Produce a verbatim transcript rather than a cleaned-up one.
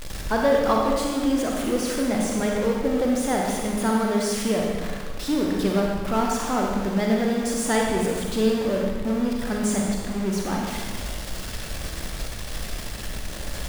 Other opportunities of usefulness might open themselves in some other sphere. He would give a cross hall to the benevolent societies if Jane would only consent to his wife.